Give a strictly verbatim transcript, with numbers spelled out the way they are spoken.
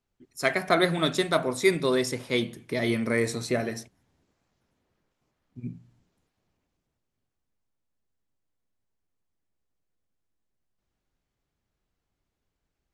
Sacás tal vez un ochenta por ciento de ese hate que hay en redes sociales.